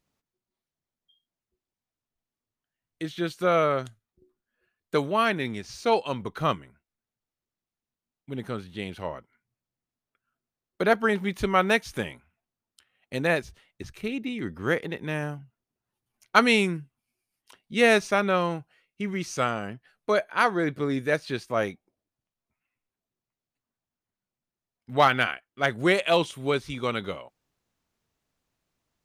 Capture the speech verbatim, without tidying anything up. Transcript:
It's just uh the whining is so unbecoming when it comes to James Harden. But that brings me to my next thing. And that's, is K D regretting it now? I mean, yes, I know he re-signed, but I really believe that's just like, why not? Like, where else was he going to go?